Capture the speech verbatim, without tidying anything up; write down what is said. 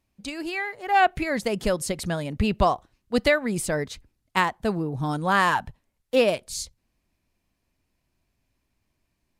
do here? It appears they killed six million people with their research at the Wuhan lab. It's